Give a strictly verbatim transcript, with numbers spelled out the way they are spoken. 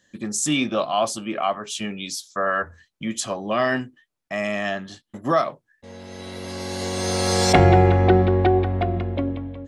You can see there'll also be opportunities for you to learn and grow.